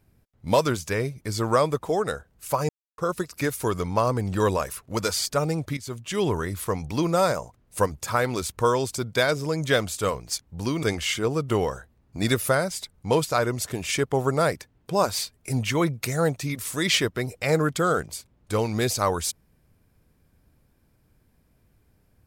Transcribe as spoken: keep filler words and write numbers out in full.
Mother's Day is around the corner. Find the perfect gift for the mom in your life with a stunning piece of jewelry from Blue Nile. From timeless pearls to dazzling gemstones, Blue things she'll adore. Need it fast? Most items can ship overnight. Plus, enjoy guaranteed free shipping and returns. Don't miss our